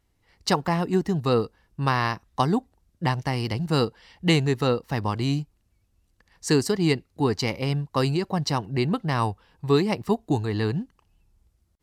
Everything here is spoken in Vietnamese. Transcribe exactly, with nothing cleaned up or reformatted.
Trọng Cao yêu thương vợ mà có lúc đang tay đánh vợ để người vợ phải bỏ đi. Sự xuất hiện của trẻ em có ý nghĩa quan trọng đến mức nào với hạnh phúc của người lớn?